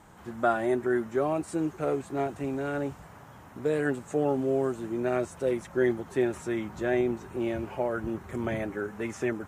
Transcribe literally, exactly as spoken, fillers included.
by Andrew Johnson, post nineteen ninety. Veterans of Foreign Wars of the United States, Greenville, Tennessee, James N. Hardin, Commander, December